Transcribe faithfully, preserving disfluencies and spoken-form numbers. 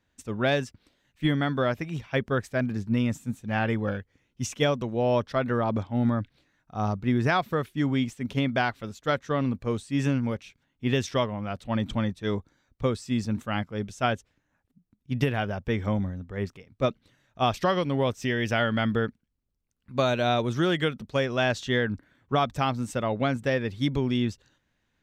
the Reds. If you remember, I think he hyperextended his knee in Cincinnati where he scaled the wall, tried to rob a homer. Uh, but he was out for a few weeks, then came back for the stretch run in the postseason, which he did struggle in that twenty twenty-two postseason, frankly. Besides, he did have that big homer in the Braves game. But uh, struggled in the World Series, I remember. But uh, was really good at the plate last year. And Rob Thompson said on Wednesday that he believes